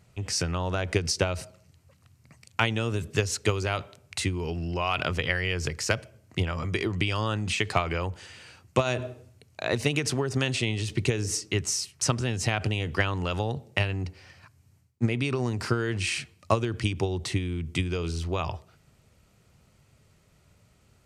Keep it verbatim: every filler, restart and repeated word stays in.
and all that good stuff. I know that this goes out to a lot of areas except, you know, beyond Chicago, but I think it's worth mentioning just because it's something that's happening at ground level, and maybe it'll encourage other people to do those as well.